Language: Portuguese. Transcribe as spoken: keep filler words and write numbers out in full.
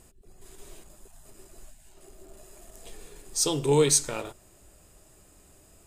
São dois, cara.